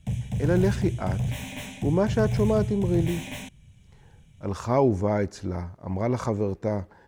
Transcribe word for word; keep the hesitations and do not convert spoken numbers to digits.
אלא לכי את, ומה שאת שומעת אמרי לי. הלכה ובאה אצלה, אמרה לחברתה,